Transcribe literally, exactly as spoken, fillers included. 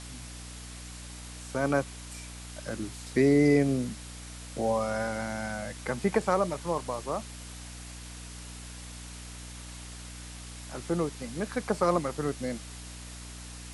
سنة ألفين، وكان في كأس عالم ألفين وأربعة صح؟ ألفين واثنين، نسخة كأس عالم ألفين واثنين.